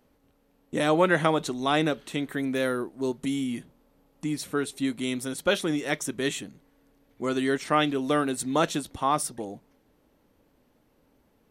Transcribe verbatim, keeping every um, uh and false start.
Yeah, I wonder how much lineup tinkering there will be these first few games, and especially in the exhibition, whether you're trying to learn as much as possible